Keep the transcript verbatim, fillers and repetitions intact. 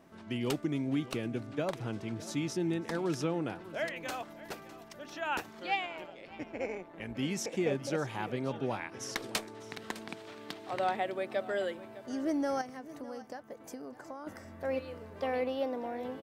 The opening weekend of dove hunting season in Arizona. There you go. Good shot. Yay! And these kids are having a blast. Although I had to wake up early. Even though I have to wake up at two o'clock? three thirty in the morning.